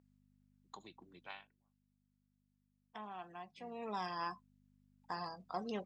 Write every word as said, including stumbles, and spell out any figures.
công việc của người ta, đúng không? Ờ, nói chung là à, có nhiều